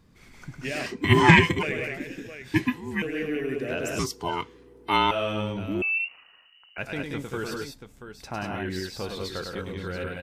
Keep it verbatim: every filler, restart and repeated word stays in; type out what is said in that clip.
Yeah. like, like, really, really does. That's the spot. Um, I think, I think the, first, the first time you're supposed to start feeling red